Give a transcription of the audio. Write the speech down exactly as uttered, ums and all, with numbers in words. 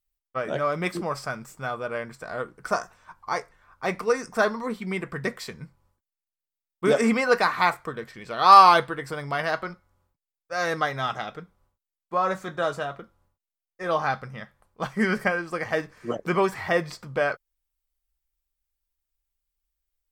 But like, no, it makes more sense now that I understand. Cause I, I, I glazed because I remember he made a prediction. Yeah. He made like a half prediction. He's like, "Ah, oh, I predict something might happen. It might not happen, but if it does happen, it'll happen here." Like it was kind of just like a hedge, right. The most hedged bet.